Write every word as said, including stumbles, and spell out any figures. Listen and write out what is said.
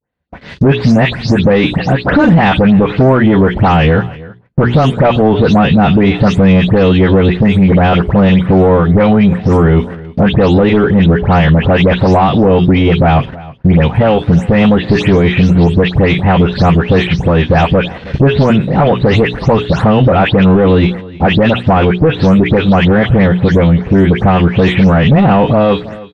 This next debate could happen before you retire. For some couples, it might not be something until you're really thinking about or planning for or going through until later in retirement. I guess a lot will be about, you know, health and family situations will dictate how this conversation plays out. But this one, I won't say hits close to home, but I can really identify with this one because my grandparents are going through the conversation right now of